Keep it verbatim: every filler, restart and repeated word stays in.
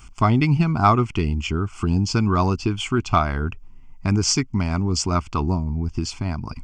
Finding him out of danger, friends and relatives retired, and the sick man was left alone with his family.